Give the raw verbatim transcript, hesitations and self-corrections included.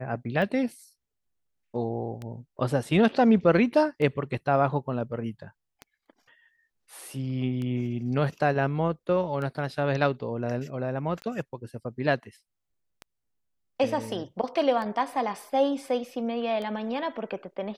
a Pilates o, o sea, si no está mi perrita es porque está abajo con la perrita. Si no está la moto o no están las llaves del auto o la, del- o la de la moto es porque se fue a Pilates. Es Eh, así, vos te levantás a las seis, seis y media de la mañana porque te tenés